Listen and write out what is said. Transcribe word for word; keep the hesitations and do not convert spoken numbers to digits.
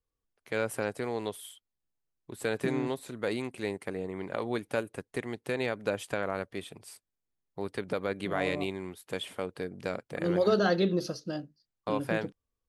كده سنتين ونص. والسنتين امم. ونص الباقيين كلينيكال، يعني من اول تالتة الترم التاني هبدأ اشتغل على patients، وتبدأ بقى تجيب اه، عيانين المستشفى وتبدأ انا تعمل الموضوع حاجة. ده عاجبني في اسنان، اه انك انتوا فاهم.